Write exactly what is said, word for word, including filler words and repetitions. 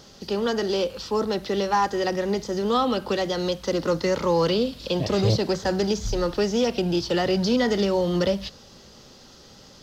Perché una delle forme più elevate della grandezza di un uomo è quella di ammettere i propri errori, e introduce eh sì. questa bellissima poesia che dice: la regina delle ombre